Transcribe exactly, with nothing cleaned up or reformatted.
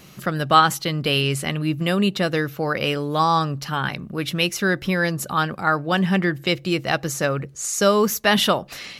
from the Boston days, and we've known each other for a long time, which makes her appearance on our one hundred fiftieth episode so special